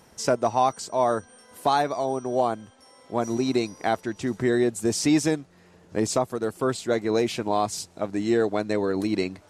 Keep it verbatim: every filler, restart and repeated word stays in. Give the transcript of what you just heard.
Said the Hawks are five oh and one when leading after two periods this season. They suffer their first regulation loss of the year when they were leading.